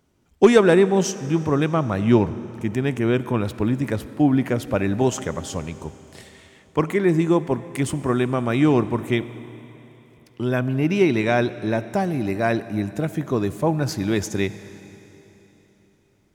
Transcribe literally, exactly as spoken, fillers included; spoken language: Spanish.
Hoy hablaremos de un problema mayor que tiene que ver con las políticas públicas para el bosque amazónico. ¿Por qué les digo que es un problema mayor? Porque la minería ilegal, la tala ilegal y el tráfico de fauna silvestre